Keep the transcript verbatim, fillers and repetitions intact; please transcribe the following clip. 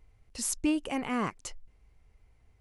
To speak and act.